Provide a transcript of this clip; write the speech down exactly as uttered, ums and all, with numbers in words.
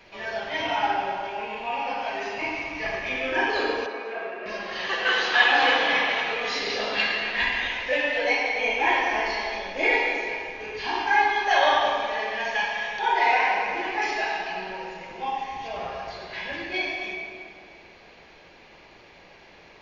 ということで、えー、まず最初にデレックスが吹く乾杯の歌を聴いていただきました。本来は、えー、曲の歌詞が簡単なんですけども、今日は私を頼りで聴いて